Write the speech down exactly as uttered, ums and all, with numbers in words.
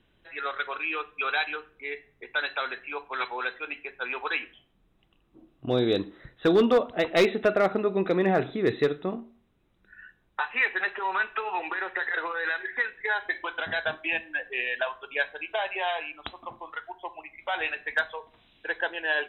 y en los recorridos y horarios que están establecidos por la población y que es sabido por ellos. Muy bien. Segundo, ahí se está trabajando con camiones aljibe, ¿cierto? Así es, en este momento Bomberos está a cargo de la emergencia, se encuentra acá también eh, la autoridad sanitaria y nosotros con recursos municipales, en este caso tres camiones